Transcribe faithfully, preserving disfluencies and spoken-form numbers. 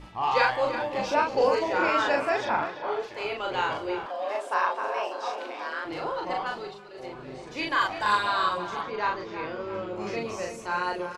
De acordo com o que a gente desejar. O tema da do exatamente. Até pra noite, por exemplo. De Natal, de virada de ano, de aniversário.